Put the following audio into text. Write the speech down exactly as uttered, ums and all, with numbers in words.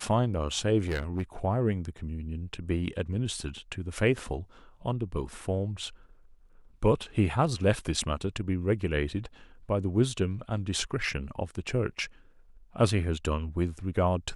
find our Saviour requiring the communion to be administered to the faithful under both forms. But he has left this matter to be regulated by the wisdom and discretion of the Church, as he has done with regard to